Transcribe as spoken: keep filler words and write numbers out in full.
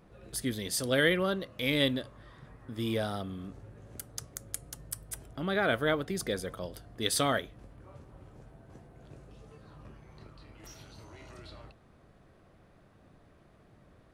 excuse me, Solarian one, and the, um, oh my god, I forgot what these guys are called. The Asari.